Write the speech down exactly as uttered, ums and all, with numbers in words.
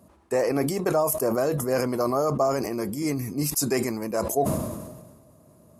Der Energiebedarf der Welt wäre mit erneuerbaren Energien nicht zu decken, wenn der Pro